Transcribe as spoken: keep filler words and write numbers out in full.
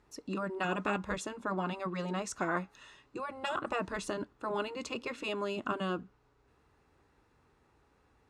So you are not a bad person for wanting a really nice car. You are not a bad person for wanting to take your family on a